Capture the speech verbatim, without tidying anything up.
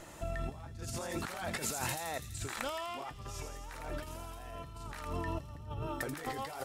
Watch the flame crack cause I had to. No. Watch the flame crack cause I had to. A nigga got